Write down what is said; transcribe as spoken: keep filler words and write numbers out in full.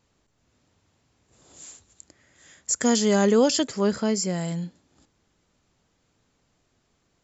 скажи алеша твой хозяин